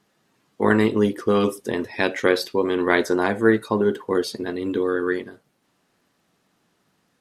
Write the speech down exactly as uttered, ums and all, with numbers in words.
Ornately clothed and hat-dressed woman rides an ivory colored horse in an indoor arena.